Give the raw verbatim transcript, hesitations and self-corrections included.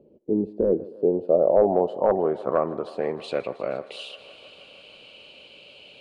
Instead, since I almost always run the same set of apps,